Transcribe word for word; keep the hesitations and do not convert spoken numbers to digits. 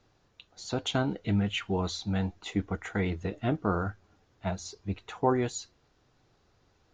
Such an image was meant to portray the emperor as victorious.